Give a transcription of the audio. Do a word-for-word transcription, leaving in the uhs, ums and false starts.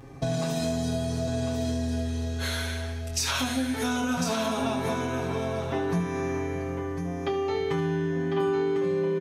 잘 가라.